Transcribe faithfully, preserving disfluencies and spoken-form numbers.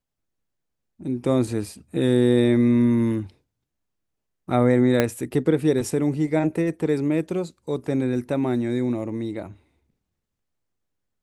Entonces, em, a ver, mira, este, ¿qué prefieres, ser un gigante de tres metros o tener el tamaño de una hormiga?